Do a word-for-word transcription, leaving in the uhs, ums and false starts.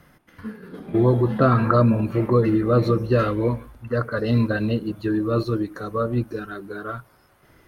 uwo gutanga mu mvugo ibibazo byabo by'akarengane. Ibyo bibazo bikaba bigaragara